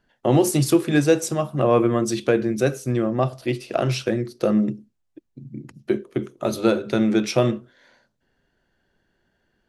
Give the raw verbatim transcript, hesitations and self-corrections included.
Man muss nicht so viele Sätze machen, aber wenn man sich bei den Sätzen, die man macht, richtig anstrengt, dann, be- be- also da, dann wird schon